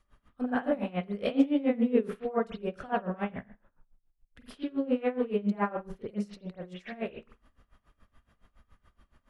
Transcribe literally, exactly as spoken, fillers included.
On the other hand, the engineer knew Ford to be a clever miner, peculiarly endowed with the instinct of his trade.